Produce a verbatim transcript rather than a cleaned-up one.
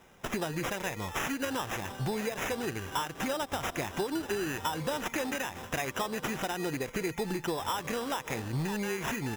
Festival di Sanremo, Sila Nosia, Bugliar Camini, Artiola Tosca, con e Alban Scanderai. Tra i comici faranno divertire il pubblico Agron Laken, Nuni e Gini,